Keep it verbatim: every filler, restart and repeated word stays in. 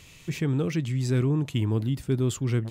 by się mnożyć wizerunki i modlitwy do służebnictwa